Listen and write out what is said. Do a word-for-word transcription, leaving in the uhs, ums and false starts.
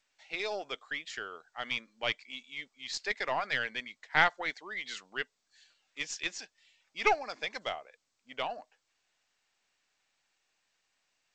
impale the creature. I mean, like you, you stick it on there, and then you halfway through you just rip. It's it's you don't want to think about it. You don't.